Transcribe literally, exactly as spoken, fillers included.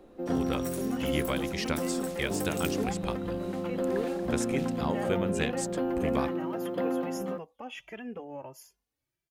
oder die jeweilige Stadt erster Ansprechpartner. Das gilt auch, wenn man selbst privat